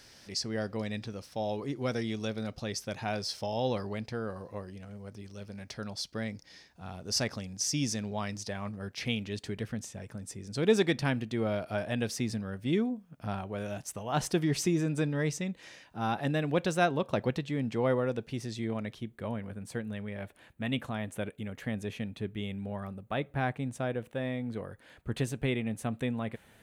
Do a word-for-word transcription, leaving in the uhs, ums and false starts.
So we are going into the fall, whether you live in a place that has fall or winter, or, or you know, whether you live in eternal spring, uh, the cycling season winds down or changes to a different cycling season. So it is a good time to do a, a end of season review, uh, whether that's the last of your seasons in racing. Uh, and then what does that look like? What did you enjoy? What are the pieces you want to keep going with? And certainly we have many clients that, you know, transition to being more on the bike packing side of things, or participating in something like